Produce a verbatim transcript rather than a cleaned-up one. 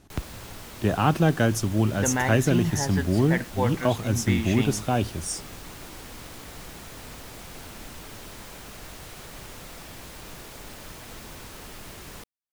Der Adler galt sowohl als kaiserliches Symbol wie auch als Symbol des Reiches.